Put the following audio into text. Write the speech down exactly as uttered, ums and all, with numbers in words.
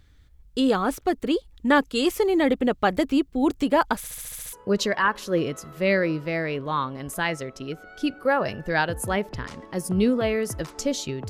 ఈ ఆస్పత్రి నా కేసుని నడిపిన పద్ధతి పూర్తిగా అస్ Which are actually its very, very long incisor teeth keep growing throughout its lifetime as new layers of tissue